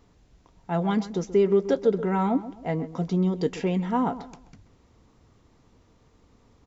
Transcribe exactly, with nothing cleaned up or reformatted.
I want to stay rooted to the ground and continue to train hard.